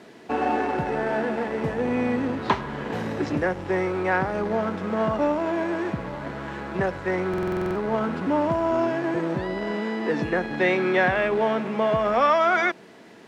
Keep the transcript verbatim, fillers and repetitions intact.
There's nothing I want more. Nothing I want more. There's nothing I want more.